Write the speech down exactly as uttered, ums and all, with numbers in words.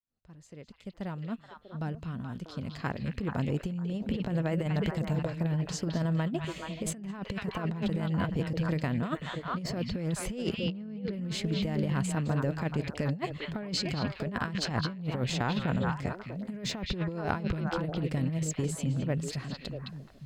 පරිසරයට කෙතරම්ම බලපානවාද කියන කාරණේ පිළිබඳව. ඉතින් මේ පිළිබඳවයි දැන් අපි කතා බහ කරන්නට සූදානම් වන්නේ. ඒ සඳහා අපේ කතා බහට දැන් අපි එකතු කරගන්නවා New South Wales New England විශ්වවිද්‍යාලය හා සම්බන්ධව කටයුතු කරන පරිශීලකව වන ආචාර්ය නිරෝෂා රණවක. නිරෝෂා පිළිබඳව ආයුබෝවන් කියලා පිළිගන්න S B S සිංහල වැඩසටහනට.